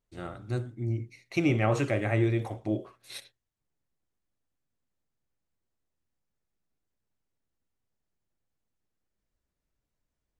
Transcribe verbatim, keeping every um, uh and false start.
啊，那你听你描述，感觉还有点恐怖。